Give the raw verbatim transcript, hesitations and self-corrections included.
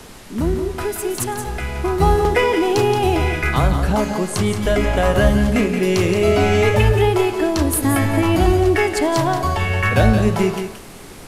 आँखाको शीतल तरङ्गले इन्द्रनीको साथै रङ्ग छ रङ्ग देखि